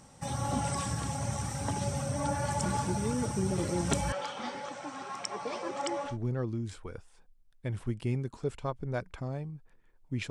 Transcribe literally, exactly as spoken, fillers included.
To win or lose with, and if we gain the cliff top in that time, we shall